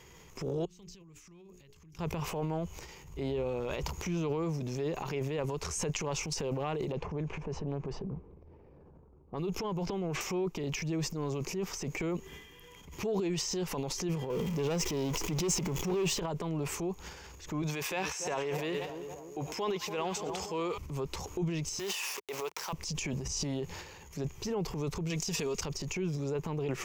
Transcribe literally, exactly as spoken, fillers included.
Pour ressentir le flow, être ultra performant et euh, être plus heureux, vous devez arriver à votre saturation cérébrale et la trouver le plus facilement possible. Un autre point important dans le flow, qui est étudié aussi dans un autre livre, c'est que pour réussir, enfin dans ce livre euh, déjà ce qui est expliqué, c'est que pour réussir à atteindre le flow, ce que vous devez faire, c'est arriver au point d'équivalence entre votre objectif et votre aptitude. Si vous êtes pile entre votre objectif et votre aptitude, vous atteindrez le flow.